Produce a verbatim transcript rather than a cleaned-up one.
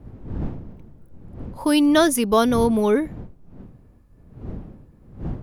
শূন্য জীৱন অ মোৰ